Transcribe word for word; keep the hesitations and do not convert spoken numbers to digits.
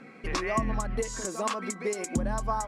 We all on my dick, cause I'ma be big. Whatever I